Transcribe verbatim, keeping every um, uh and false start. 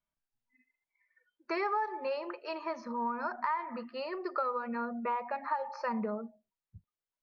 They were named in his honor and became the Governor Bacon Heights Center.